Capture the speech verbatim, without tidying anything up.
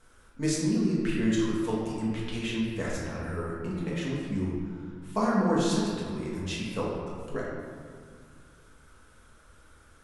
Miss Neely appears to have felt the imputation fastened on her in connection with you far more sensitively than she felt the threat.